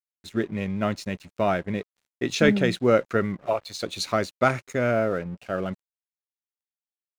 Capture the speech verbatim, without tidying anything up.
was written in nineteen eighty-five, and it it showcased mm. work from artists such as Heise Bacher and Caroline